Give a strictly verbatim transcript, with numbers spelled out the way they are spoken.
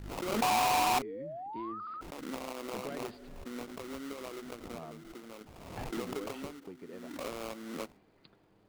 is the greatest um, act of worship we could ever have.